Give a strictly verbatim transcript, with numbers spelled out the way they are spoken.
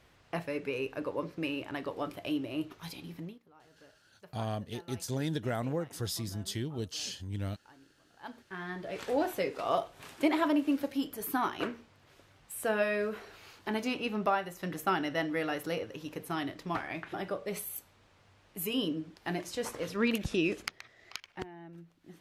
F O B. I got one for me and I got one for Amy. I don't even need a lighter, but um, it, it's like, laying the groundwork for season two, which, you know. I need one of them. And I also got, didn't have anything for Pete to sign. So, and I didn't even buy this for him to sign. I then realized later that he could sign it tomorrow. I got this zine and it's just, it's really cute. Um,